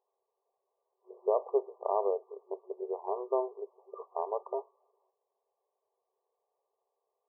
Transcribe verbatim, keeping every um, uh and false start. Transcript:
Psychiatrisches Arbeiten ist mit dieser Handlung mit Psychopharmaka